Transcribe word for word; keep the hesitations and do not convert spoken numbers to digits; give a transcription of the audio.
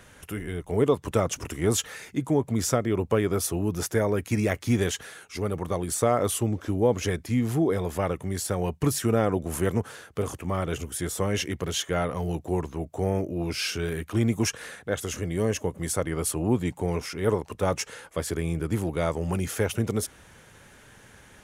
com eurodeputados portugueses e com a Comissária Europeia da Saúde, Stella Kyriakides. Joana Bordalissá assume que o objetivo é levar a Comissão a pressionar o Governo para retomar as negociações e para chegar a um acordo com os clínicos. Nestas reuniões com a Comissária da Saúde e com os eurodeputados vai ser ainda divulgado um manifesto internacional